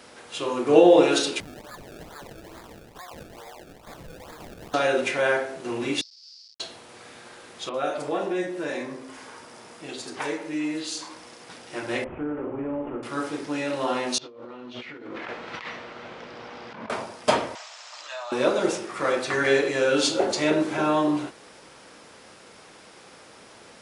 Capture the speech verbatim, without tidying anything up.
So the goal is to try side of the track the least. So that's one big thing, is to take these and make sure the wheels are perfectly in line so it runs true. Now the other criteria is a ten pound